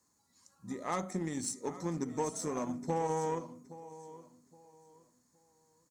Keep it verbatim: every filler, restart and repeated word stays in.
The alchemist opened the bottle and poured